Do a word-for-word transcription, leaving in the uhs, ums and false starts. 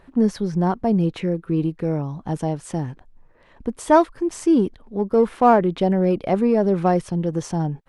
Agnes was not by nature a greedy girl, as I have said, but self-conceit will go far to generate every other vice under the sun.